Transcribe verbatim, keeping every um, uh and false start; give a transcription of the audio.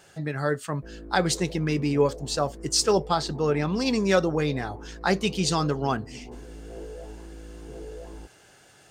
been heard from. I was thinking maybe he offed himself. It's still a possibility. I'm leaning the other way now. I think he's on the run.